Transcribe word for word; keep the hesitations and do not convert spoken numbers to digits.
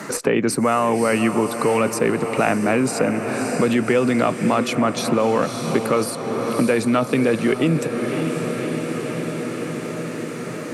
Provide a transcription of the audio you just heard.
state as well, where you would go, let's say, with a plant medicine, but you're building up much, much slower, because there's nothing that you int